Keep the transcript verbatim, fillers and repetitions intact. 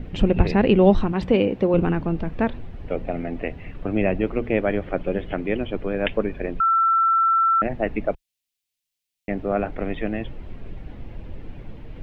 suele pasar, sí. Y luego jamás te, te vuelvan a contactar. Totalmente. Pues mira, yo creo que hay varios factores también, no se puede dar por diferentes maneras. La ética en todas las profesiones